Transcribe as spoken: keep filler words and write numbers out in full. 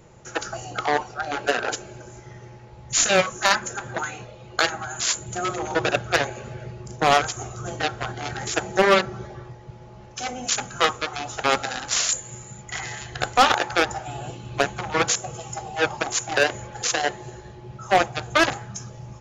between all three of them. So back to the point, I was doing a little bit of praying while I was getting cleaned up one day, and I said, Lord, give me some confirmation on this. And a thought occurred to me, like the Lord speaking to me, the Holy Spirit, and said, call your friend.